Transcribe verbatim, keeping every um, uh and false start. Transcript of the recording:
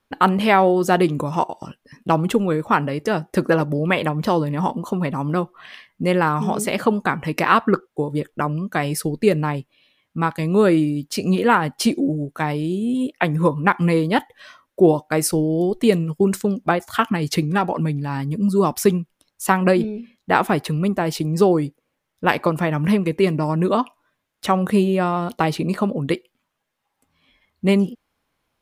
ăn theo gia đình của họ đóng chung với khoản đấy. Tức là thực ra là bố mẹ đóng cho rồi, nếu họ cũng không phải đóng đâu. Nên là ừ. họ sẽ không cảm thấy cái áp lực của việc đóng cái số tiền này. Mà cái người chị nghĩ là chịu cái ảnh hưởng nặng nề nhất của cái số tiền Rundfunkbeitrag này chính là bọn mình, là những du học sinh sang đây ừ. đã phải chứng minh tài chính rồi, lại còn phải đóng thêm cái tiền đó nữa, trong khi uh, tài chính thì không ổn định. Nên